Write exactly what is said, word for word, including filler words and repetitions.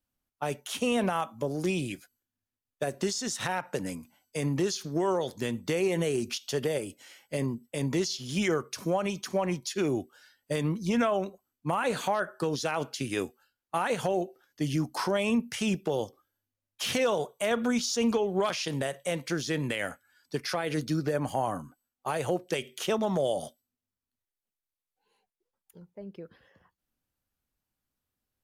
I cannot believe that this is happening in this world and day and age today, and in this year twenty twenty-two. And, you know, my heart goes out to you. I hope the Ukraine people kill every single Russian that enters in there to try to do them harm. I hope they kill them all. Thank you.